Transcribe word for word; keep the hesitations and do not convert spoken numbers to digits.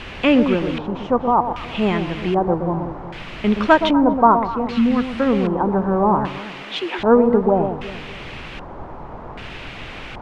Angrily, she shook off the hand of the other woman, and clutching the box yet more firmly under her arm, she hurried away.